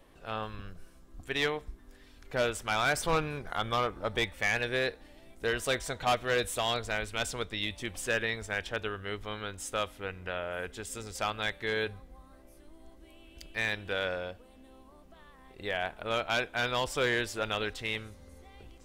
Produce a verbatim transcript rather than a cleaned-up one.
um, video, because my last one, I'm not a, a big fan of it. There's like some copyrighted songs, and I was messing with the YouTube settings, and I tried to remove them and stuff, and uh, it just doesn't sound that good. And uh, yeah, I, and also here's another team.